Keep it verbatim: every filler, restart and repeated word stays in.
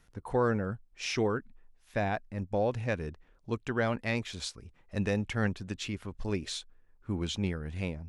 The coroner, short, fat, and bald-headed, looked around anxiously and then turned to the chief of police, who was near at hand.